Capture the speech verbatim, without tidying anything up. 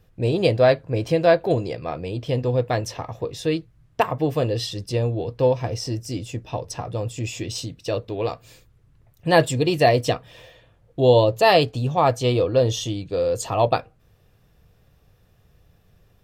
每一年都在每天都在过年嘛，每一天都会办茶会，所以大部分的时间我都还是自己去跑茶庄去学习比较多啦。那举个例子来讲，我在迪化街有认识一个茶老板，